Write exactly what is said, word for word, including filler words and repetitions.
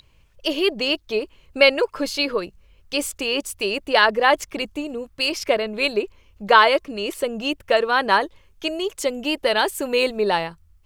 ਇਹ ਦੇਖ ਕੇ ਮੈਨੂੰ ਖੁਸ਼ੀ ਹੋਈ ਕੀ ਸਟੇਜ 'ਤੇ ਤਿਆਗਰਾਜ ਕ੍ਰਿਤੀ ਨੂੰ ਪੇਸ਼ ਕਰਨ ਵੇਲੇ ਗਾਇਕ ਨੇ ਸੰਗੀਤਕਰਵਾਂ ਨਾਲ ਕਿੰਨੀ ਚੰਗੀ ਤਰ੍ਹਾਂ ਸੁਮੇਲ ਮਿਲਾਇਆ।